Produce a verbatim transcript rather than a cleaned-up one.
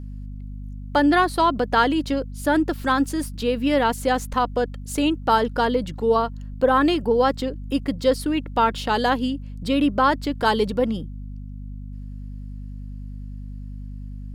पंदरां सौ बताली च, संत फ्रांसिस जेवियर आसेआ स्थापत सेंट पाल कालेज, गोवा, पराने गोवा च इक जसुइट पाठशाला ही जेह्‌ड़ी बाद इच कालेज बनी।